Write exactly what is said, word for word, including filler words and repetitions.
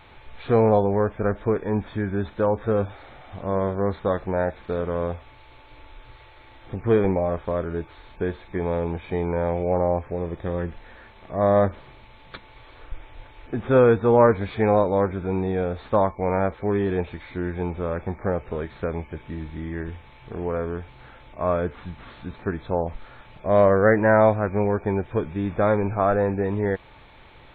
showing all the work that I put into this Delta uh, Rostock Max that uh, completely modified it. It's basically my own machine now, one off, one of a kind. Uh, it's a it's a large machine, a lot larger than the uh, stock one. I have forty-eight inch extrusions. Uh, I can print up to like seven fifty a year or whatever. Uh, it's, it's it's pretty tall. Uh, right now, I've been working to put the diamond hot end in here.